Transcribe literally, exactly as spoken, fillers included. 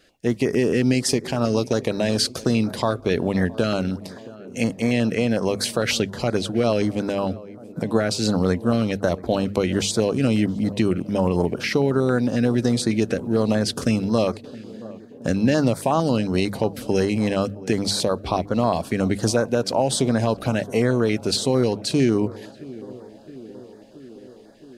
It it, it makes it kind of look like a nice clean carpet when you're done, and, and and it looks freshly cut as well, even though the grass isn't really growing at that point, but you're still, you know, you you do it, mow it a little bit shorter and, and everything, so you get that real nice clean look. And then the following week, hopefully, you know, things start popping off, you know, because that, that's also going to help kind of aerate the soil too.